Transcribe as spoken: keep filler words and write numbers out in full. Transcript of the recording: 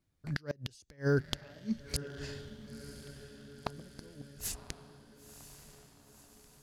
dread, despair time.